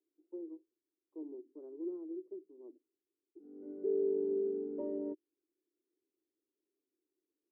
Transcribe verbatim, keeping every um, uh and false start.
juego como por algunos adultos en sus hogares.